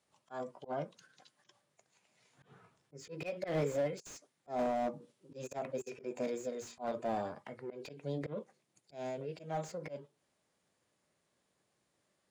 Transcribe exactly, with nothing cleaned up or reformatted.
quite. Once we get the results, uh, these are basically the results for the augmented me group, and we can also get